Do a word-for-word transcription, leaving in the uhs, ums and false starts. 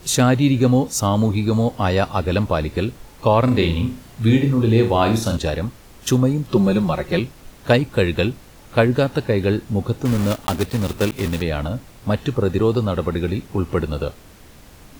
ശാരീരികമോ സാമൂഹികമോ ആയ അകലം പാലിക്കൽ, ക്വാറന്റൈനിംഗ്, വീടിനുള്ളിലെ വായുസഞ്ചാരം, ചുമയും തുമ്മലും മറയ്ക്കൽ, കൈ കഴുകൽ, കഴുകാത്ത കൈകൾ മുഖത്തുനിന്ന് അകറ്റി നിർത്തൽ എന്നിവയാണ് മറ്റ് പ്രതിരോധ നടപടികളിൽ ഉൾപ്പെടുന്നത്.